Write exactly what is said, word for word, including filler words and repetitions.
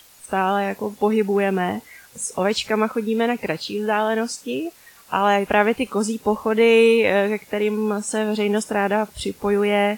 stále jako pohybujeme. S ovečkama chodíme na kratší vzdálenosti, ale právě ty kozí pochody, ke kterým se veřejnost ráda připojuje,